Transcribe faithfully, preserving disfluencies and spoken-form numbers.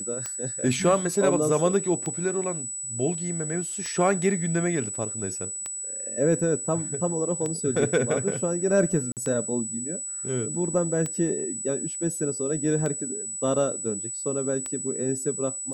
E şu an mesela bak Ondan sonra zamandaki o popüler olan bol giyinme mevzusu şu an geri gündeme geldi farkındaysan. evet evet tam tam olarak onu söyleyecektim abi. Şu an gene herkes mesela bol giyiniyor. Evet. Buradan belki yani üç beş sene sonra geri herkes dara dönecek. Sonra belki bu ense bırakma